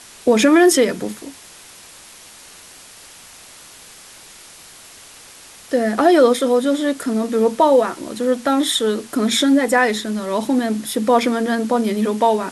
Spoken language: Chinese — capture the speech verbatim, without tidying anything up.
我身份证其实也不符。对，而且有的时候就是可能，比如说报晚了，就是当时可能生在家里生的，然后后面去报身份证、报年龄时候报晚，